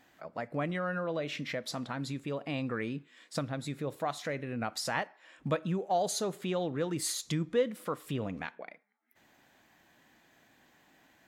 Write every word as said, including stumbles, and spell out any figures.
Like when you're in a relationship, sometimes you feel angry, sometimes you feel frustrated and upset, but you also feel really stupid for feeling that way.